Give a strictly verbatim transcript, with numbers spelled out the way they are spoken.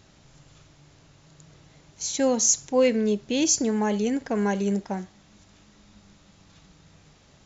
все спой мне песню малинка малинка